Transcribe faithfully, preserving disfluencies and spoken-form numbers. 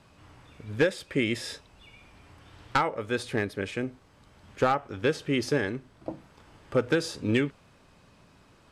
this piece out of this transmission, drop this piece in, put this new